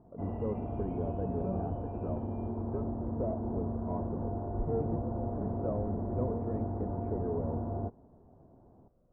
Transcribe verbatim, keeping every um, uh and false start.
The show is pretty uh, venue-agnostic, so this set was awesome. It's Pig, The Stones, Don't Drink, It's a Sugar Will.